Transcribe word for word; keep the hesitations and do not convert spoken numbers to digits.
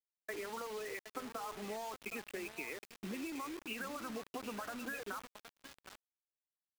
எவ்வளவு எக்ஸ்பென்ஸ் ஆகுமோ சிகிச்சைக்கு மினிமம் இருபது முப்பது மடங்கு